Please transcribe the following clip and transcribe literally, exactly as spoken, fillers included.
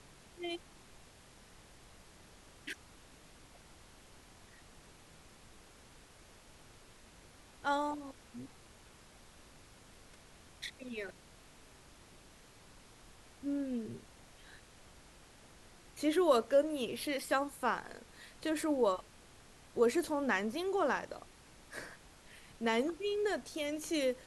哦，是呀。嗯，其实我跟你是相反，就是我我是从南京过来的。南京的天气